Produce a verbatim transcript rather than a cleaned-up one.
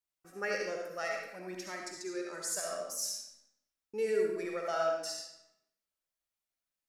might look like when we tried to do it ourselves, knew we were loved.